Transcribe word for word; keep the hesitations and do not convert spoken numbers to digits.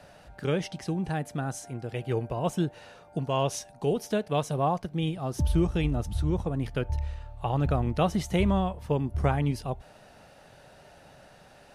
Grösste Gesundheitsmesse in der Region Basel. Um was geht es dort? Was erwartet mich als Besucherin, als Besucher, wenn ich dort hingehe? Das ist das Thema vom Prime News Up.